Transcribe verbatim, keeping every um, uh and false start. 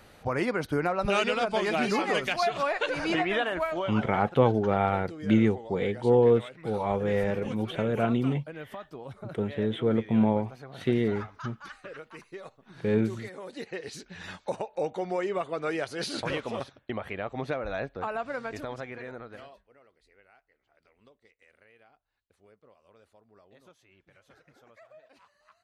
Por ello, pero estuvieron hablando no, de ello no durante diez minutos. Fuego, ¿eh? Mi vida en el fuego. Un rato a jugar videojuegos o a ver, me gusta ver anime. Entonces suelo como, sí. Pero tío, Entonces... ¿tú qué oyes? O, o cómo ibas cuando oías eso. Oye, ¿cómo, imagina cómo sea verdad esto. ¿eh? Hola, pero me ha hecho... Estamos aquí riéndonos de... No, bueno, lo que sí es verdad, que lo sabe todo el mundo, que Herrera fue probador de Fórmula uno. Eso sí, pero eso, eso lo sabe...